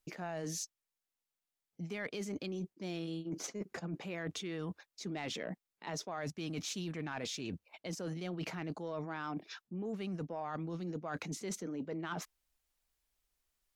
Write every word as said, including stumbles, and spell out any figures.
because there isn't anything to compare to, to measure as far as being achieved or not achieved. And so then we kind of go around moving the bar, moving the bar consistently, but not